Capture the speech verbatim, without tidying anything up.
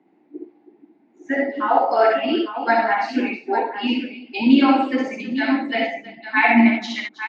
Sir, how early one has to report if any of the symptoms that had mentioned